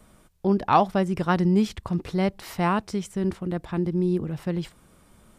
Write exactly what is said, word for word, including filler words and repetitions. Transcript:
Und auch, weil sie gerade nicht komplett fertig sind von der Pandemie oder völlig